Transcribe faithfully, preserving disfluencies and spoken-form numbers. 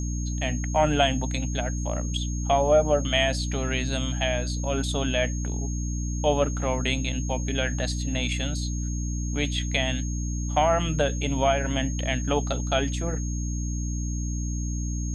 and online booking platforms. However, mass tourism has also led to overcrowding in popular destinations, which can harm the environment and local culture.